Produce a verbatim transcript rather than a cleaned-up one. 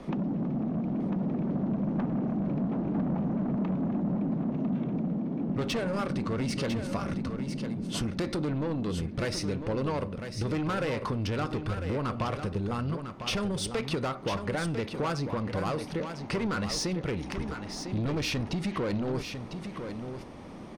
L'Oceano Artico rischia l'infarto. Sul tetto del mondo, nei pressi del Polo Nord, dove il mare è congelato per buona parte dell'anno, c'è uno specchio d'acqua grande quasi quanto l'Austria che rimane sempre liquido. Il nome scientifico è North